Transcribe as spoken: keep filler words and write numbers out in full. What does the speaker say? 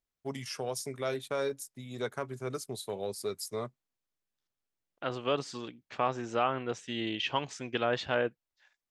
wo die Chancengleichheit, die der Kapitalismus voraussetzt, ne? Also würdest du quasi sagen, dass die Chancengleichheit